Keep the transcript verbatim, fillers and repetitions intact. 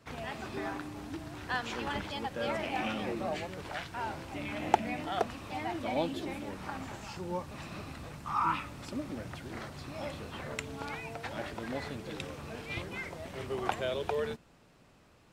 Um, do you want to stand up there? One, two, four. Sure. Ah, some of them are three. Actually, they're mostly in two. Remember we paddleboarded?